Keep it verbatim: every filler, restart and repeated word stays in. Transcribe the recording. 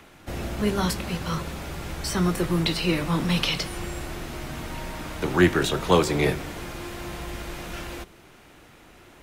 We lost people. Some of the wounded here won't make it. The Reapers are closing in.